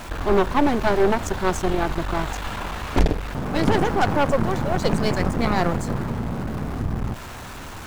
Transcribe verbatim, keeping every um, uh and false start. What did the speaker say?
Un no komentāriem atsakās arī advokāts. Vai jūs varat atklāt, kāds ir drošības līdzeklis piemērots?